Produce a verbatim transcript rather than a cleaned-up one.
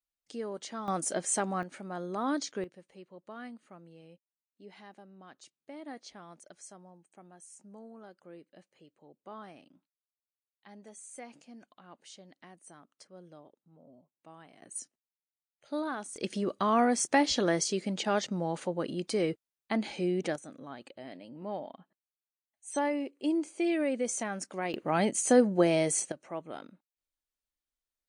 your chance of someone from a large group of people buying from you, you have a much better chance of someone from a smaller group of people buying. And the second option adds up to a lot more buyers. Plus, if you are a specialist, you can charge more for what you do, and who doesn't like earning more? So, in theory, this sounds great, right? So where's the problem?